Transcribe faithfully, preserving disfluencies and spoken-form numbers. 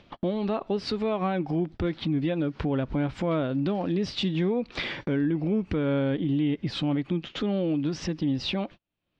On va recevoir un groupe qui nous vient pour la première fois dans les studios. Euh, le groupe, euh, il est, ils sont avec nous tout au long de cette émission.